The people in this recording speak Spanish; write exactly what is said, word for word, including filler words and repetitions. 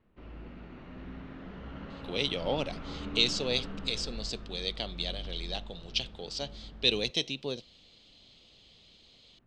Cuello. Ahora, eso es, eso no se puede cambiar en realidad con muchas cosas, pero este tipo de